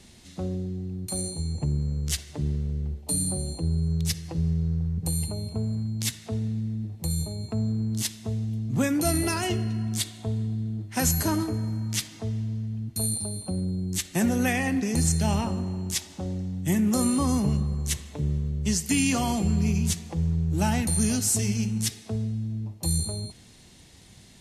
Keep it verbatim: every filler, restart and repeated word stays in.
When the night has come and the land is dark and the moon is the only light we'll see,